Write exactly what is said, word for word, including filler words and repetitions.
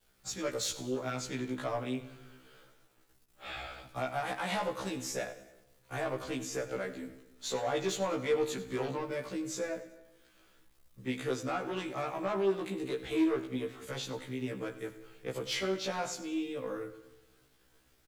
See, like a school asked me to do comedy. I, I, I have a clean set. I have a clean set that I do. So I just want to be able to build on that clean set, because not really, I, I'm not really looking to get paid or to be a professional comedian, but if, if a church asks me, or